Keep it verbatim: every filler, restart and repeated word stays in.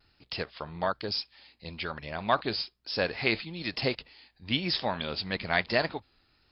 tip from Marcus in Germany. Now Marcus said, hey, if you need to take these formulas and make an identical